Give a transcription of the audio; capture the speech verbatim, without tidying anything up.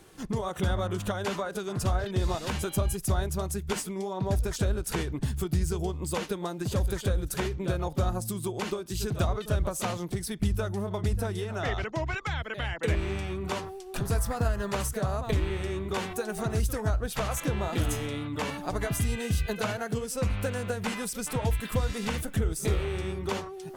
Nur erklärbar durch keine weiteren Teilnehmer. Seit zweitausendzweiundzwanzig bist du nur am auf der Stelle treten. Für diese Runden sollte man dich auf der Stelle treten, denn auch da hast du so undeutliche Double-Time-Passagen. Klingst wie Peter Graham beim Italiener. Ingo, komm, setz mal deine Maske ab. Ingo, deine Vernichtung hat mir Spaß gemacht. Ingo, aber gab's die nicht in deiner Größe? Denn in deinen Videos bist du aufgequollen wie Hefeklöße. Ingo,